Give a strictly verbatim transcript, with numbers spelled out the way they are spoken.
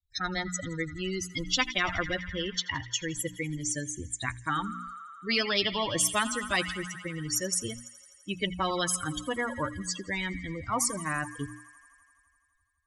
comments, and reviews, and check out our webpage at Teresa Freeman Associates dot com. Relatable is sponsored by Teresa Freeman Associates. You can follow us on Twitter or Instagram, and we also have a